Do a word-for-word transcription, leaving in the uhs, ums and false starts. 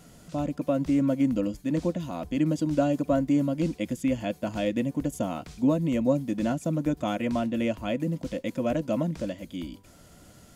පාරික පන්තියේ මගින් දොළොස් දෙනෙකුට හා පිරිමැසුම් දායක පන්තියේ මගින් එකසිය හැත්තෑ හය දෙනෙකුට සහ ගුවන් නියමුවන් දෙදෙනා සමග කාර්ය මණ්ඩලය හය දෙනෙකුට එකවර ගමන් කළ හැකියි.